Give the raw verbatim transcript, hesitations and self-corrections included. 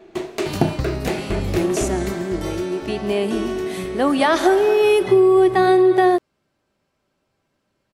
願神離別你，路也許孤單得。